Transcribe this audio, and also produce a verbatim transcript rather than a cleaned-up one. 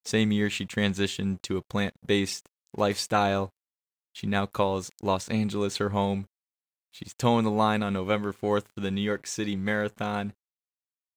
Same year, she transitioned to a plant-based lifestyle. She now calls Los Angeles her home. She's towing the line on November fourth for the New York City Marathon.